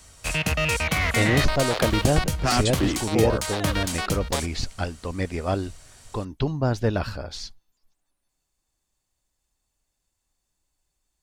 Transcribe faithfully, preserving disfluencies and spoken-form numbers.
En esta localidad se ha descubierto una necrópolis altomedieval con tumbas de lajas.